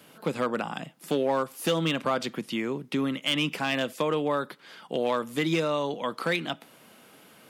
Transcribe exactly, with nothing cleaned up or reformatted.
with Herb and I for filming a project with you, doing any kind of photo work or video or creating a